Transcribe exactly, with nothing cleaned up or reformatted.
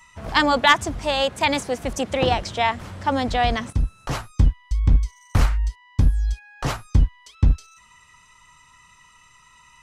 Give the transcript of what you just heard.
And we're about to play tennis with fifty-three Extra. Come and join us.